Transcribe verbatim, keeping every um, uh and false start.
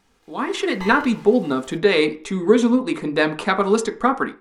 Why should it not be bold enough today to resolutely condemn capitalistic property?